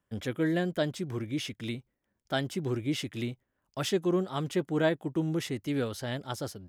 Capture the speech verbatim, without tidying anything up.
तांचेकडल्यान तांचीं भुरगीं शिकलीं, तांचीं भुरगीं शिकलीं, अशें करून आमचें पुराय कुटूंब शेती वेवसायांत आसा सध्या.